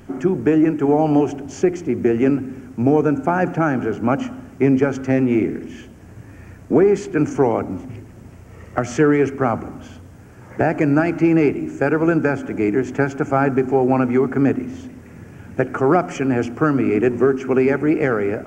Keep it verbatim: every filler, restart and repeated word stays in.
two billion to almost sixty billion, more than five times as much in just ten years. Waste and fraud are serious problems. Back in nineteen eighty, federal investigators testified before one of your committees that corruption has permeated virtually every area